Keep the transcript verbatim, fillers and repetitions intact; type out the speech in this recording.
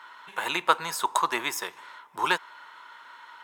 पहली पत्नी सुक्खू देवी से भूले